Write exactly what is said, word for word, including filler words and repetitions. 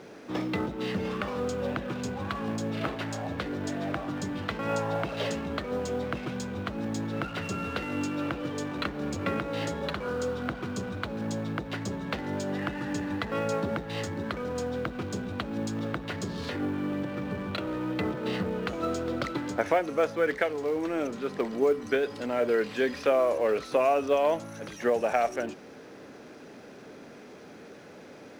I find the best way to cut aluminum is just a wood bit in either a jigsaw or a sawzall. I just drilled a half inch